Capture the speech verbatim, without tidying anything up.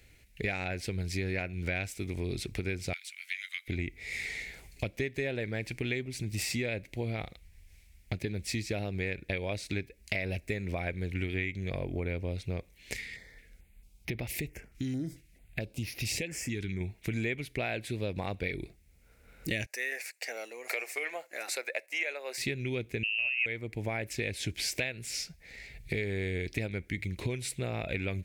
Jeg er, som han siger, jeg er den værste, du ved, så på den sang, som jeg virkelig godt kan lide. Og det er det, jeg lagde mærke til på labelsen. De siger, at prøv her, og den artist, jeg havde med, er jo også lidt ala den vibe med lyrikken og whatever og sådan noget. Det er bare fedt, mm. at de, de selv siger det nu. For de labels plejer altid at være meget bagud. Ja, det kan der love dig. Kan du følge mig? Ja. Så at de allerede siger nu, at den wave er på vej til at substans, øh, det her med at bygge en kunstner, en